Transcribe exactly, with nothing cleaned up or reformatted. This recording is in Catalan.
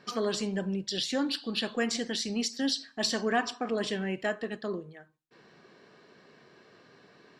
de les indemnitzacions conseqüència de sinistres assegurats per la Generalitat de Catalunya.